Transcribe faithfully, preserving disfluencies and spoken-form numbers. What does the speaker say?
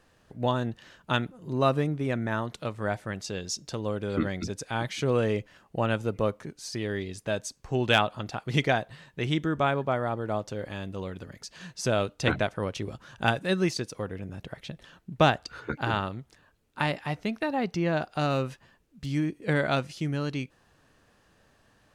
One, I'm loving the amount of references to Lord of the Rings. It's actually one of the book series that's pulled out on top. You got the Hebrew Bible by Robert Alter and the Lord of the Rings. So take that for what you will. Uh, at least it's ordered in that direction. But um, I, I think that idea of beauty or of humility